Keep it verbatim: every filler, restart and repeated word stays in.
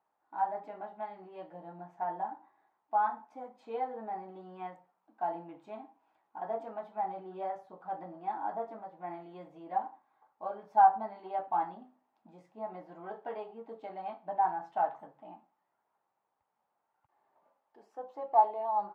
आधा चम्मच मैंने लिया गरम मसाला, पाँच छः छः अदद मैंने ली हैं काली मिर्चें, आधा चम्मच मैंने लिया सूखा धनिया, आधा चम्मच मैंने लिया ज़ीरा और साथ मैंने लिया पानी जिसकी हमें ज़रूरत पड़ेगी। तो चलें बनाना स्टार्ट करते हैं। तो सबसे पहले हम